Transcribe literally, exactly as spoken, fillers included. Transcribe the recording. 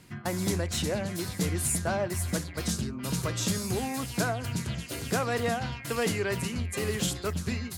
Они ночами перестали спать почти, но почему-то говорят твои родители, что ты